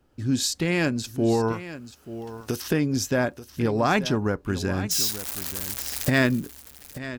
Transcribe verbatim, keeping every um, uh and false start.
who stands for, stands for the things that the things Elijah, that represents, Elijah represents, and and